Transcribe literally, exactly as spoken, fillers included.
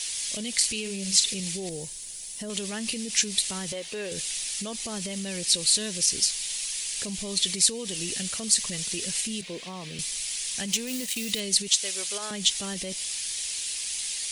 unexperienced in war, held a rank in the troops by their birth, not by their merits or services, composed a disorderly and consequently a feeble army, and during the few days which they were obliged by their